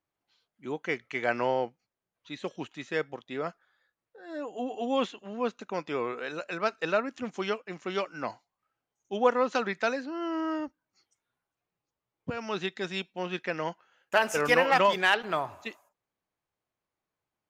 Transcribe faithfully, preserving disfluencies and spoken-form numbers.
Digo que que ganó, se hizo justicia deportiva. Eh, hu hubo hubo, este, como te digo, el el va el árbitro influyó influyó, no. ¿Hubo errores arbitrales? Mm podemos decir que sí, podemos decir que no, Tan pero siquiera no en la no final, no. sí